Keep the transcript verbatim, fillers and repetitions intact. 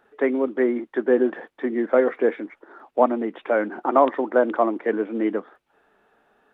The thing would be to build two new fire stations, one in each town, and also Glencolmcille is in need of